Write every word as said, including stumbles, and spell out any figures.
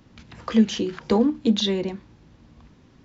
включи том и джерри